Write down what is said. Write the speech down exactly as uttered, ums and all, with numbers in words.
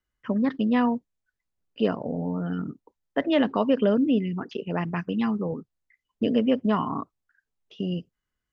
thống nhất với nhau, kiểu ờ, tất nhiên là có việc lớn thì bọn chị phải bàn bạc với nhau rồi, những cái việc nhỏ thì